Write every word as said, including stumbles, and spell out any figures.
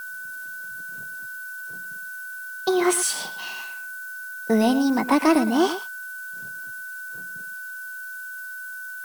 よし。上にまたがるね。